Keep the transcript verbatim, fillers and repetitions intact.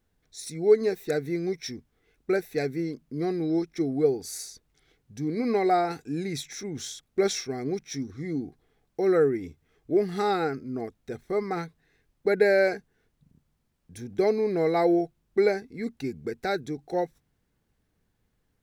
siwo nye fiaviŋutsu kple fiavinyɔnuwo tso Wales. Dununɔla Liz Truss kple srɔ̃a ŋutsu Hugh O'Leary wo hã nɔ teƒe ma kpe ɖe dudɔnunɔlawo kple U K gbetadukɔ